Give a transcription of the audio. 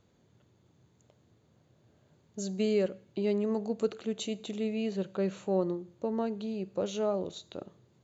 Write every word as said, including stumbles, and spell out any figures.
сбер я не могу подключить телевизор к айфону помоги пожалуйста